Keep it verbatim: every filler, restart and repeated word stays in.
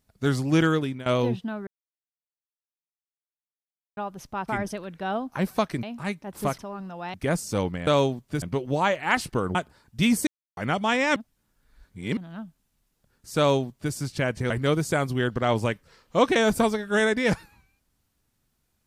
There's literally no... There's no... all the spots as far as it would go. I fucking... Okay. I That's fuck, just along the way. Guess so, man. So this, But why Ashburn? Not D C? Why not Miami? Yeah. I don't know. So this is Chad Taylor. I know this sounds weird, but I was like, okay, that sounds like a great idea.